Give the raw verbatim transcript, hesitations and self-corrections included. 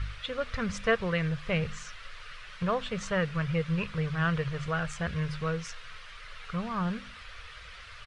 She looked him steadily in the face, and all she said when he had neatly rounded his last sentence was, "Go on."